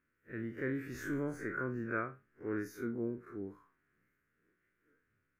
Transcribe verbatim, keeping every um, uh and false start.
Elle y qualifie souvent ses candidats pour les seconds tours.